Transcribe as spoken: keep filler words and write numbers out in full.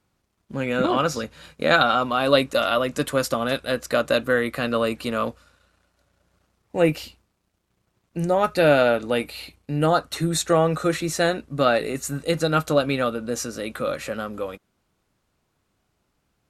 Like uh, Nice. honestly, yeah. Um, I liked uh, I like the twist on it. It's got that very kind of like you know like not uh like not too strong cushy scent, but it's it's enough to let me know that this is a Kush, and I'm going